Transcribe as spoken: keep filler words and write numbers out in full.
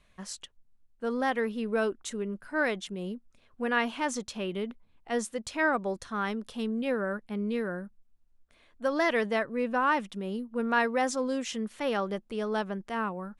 The letter he wrote to encourage me when I hesitated as the terrible time came nearer and nearer. The letter that revived me when my resolution failed at the eleventh hour.